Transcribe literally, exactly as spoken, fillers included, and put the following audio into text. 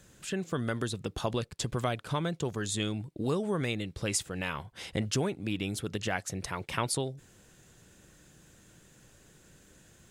option for members of the public to provide comment over Zoom will remain in place for now, and joint meetings with the Jackson Town Council